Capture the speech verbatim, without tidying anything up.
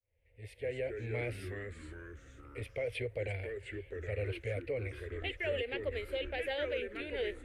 es que haya más espacio para, para los peatones. El problema comenzó el pasado veintiuno de julio.